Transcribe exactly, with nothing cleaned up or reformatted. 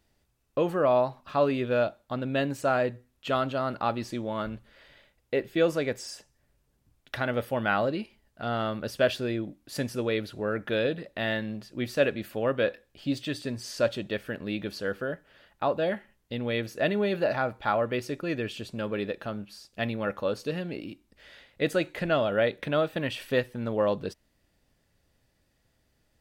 Overall, Haleiwa, on the men's side, John John obviously won. It feels like it's kind of a formality, um, especially since the waves were good. And we've said it before, but he's just in such a different league of surfer out there in waves. Any wave that have power, basically, there's just nobody that comes anywhere close to him. It's like Kanoa, right? Kanoa finished fifth in the world this